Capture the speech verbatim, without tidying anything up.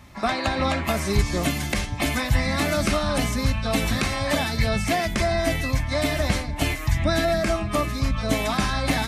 Báilalo al pasito, menéalo suavecito, negra, yo sé que tú quieres, muévelo un poquito, baila.